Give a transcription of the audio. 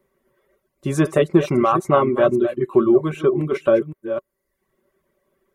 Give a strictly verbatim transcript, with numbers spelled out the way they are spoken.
Diese technischen Maßnahmen werden durch ökologische Umgestaltung